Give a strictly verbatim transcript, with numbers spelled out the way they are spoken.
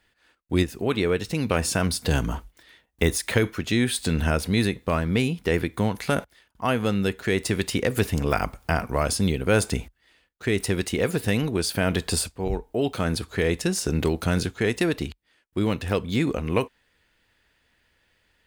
with audio editing by Sam Sturmer. It's co-produced and has music by me, David Gauntlet. I run the Creativity Everything Lab at Ryerson University. Creativity Everything was founded to support all kinds of creators and all kinds of creativity. We want to help you unlock